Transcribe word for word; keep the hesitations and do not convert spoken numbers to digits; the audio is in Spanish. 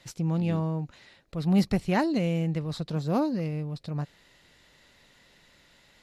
Testimonio pues muy especial de, de vosotros dos, de vuestro matrimonio.